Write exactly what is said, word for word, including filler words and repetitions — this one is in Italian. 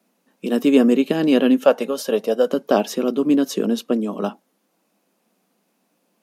I nativi americani erano infatti costretti ad adattarsi alla dominazione spagnola.